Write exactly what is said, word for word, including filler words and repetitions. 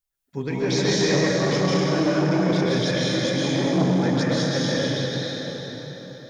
Podria ser que la cosa fos una única sentència, sinó molt complexa, afegeix.